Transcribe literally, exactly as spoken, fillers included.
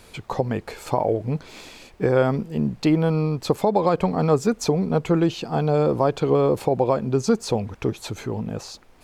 Comic vor Augen, in denen zur Vorbereitung einer Sitzung natürlich eine weitere vorbereitende Sitzung durchzuführen ist.